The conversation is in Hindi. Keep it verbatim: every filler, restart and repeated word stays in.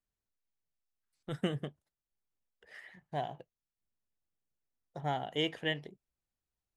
हाँ हाँ, एक फ्रेंड।